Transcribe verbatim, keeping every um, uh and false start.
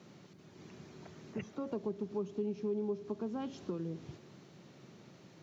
Ты что такой тупой, что ничего не можешь показать, что ли?